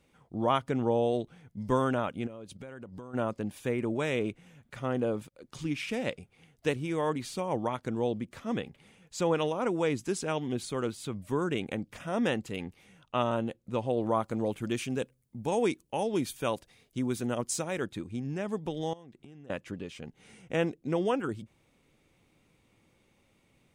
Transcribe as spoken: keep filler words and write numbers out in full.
rock and roll, burnout, you know, it's better to burn out than fade away kind of cliche that he already saw rock and roll becoming. So in a lot of ways, this album is sort of subverting and commenting on the whole rock and roll tradition that Bowie always felt he was an outsider to. He never belonged in that tradition. And no wonder he